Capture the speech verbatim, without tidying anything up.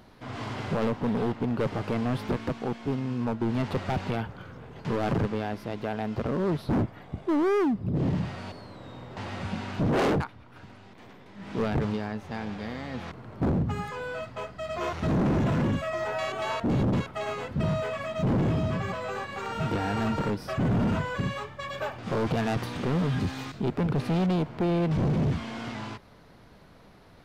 Walaupun Upin gak pakai nos, tetap Upin mobilnya cepat ya, luar biasa, jalan terus. Luar biasa guys. Jalan terus. Oke, let's go. Ipin kesini, Ipin.